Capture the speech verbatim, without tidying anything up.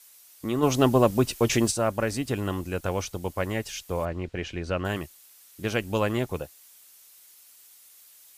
Не нужно было быть очень сообразительным для того, чтобы понять, что они пришли за нами. Бежать было некуда.